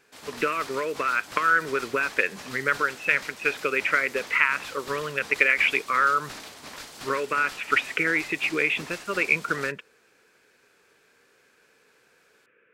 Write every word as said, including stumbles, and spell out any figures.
dog robot armed with weapons. Remember in San Francisco they tried to pass a ruling that they could actually arm robots for scary situations. That's how they increment